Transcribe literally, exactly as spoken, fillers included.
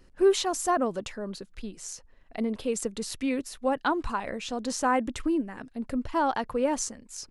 Who shall settle the terms of peace? And in case of disputes, what umpire shall decide between them and compel acquiescence?